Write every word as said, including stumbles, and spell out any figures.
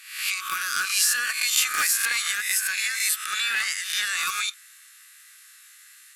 Y para avisar que llegó Estrella estaría disponible el día de hoy.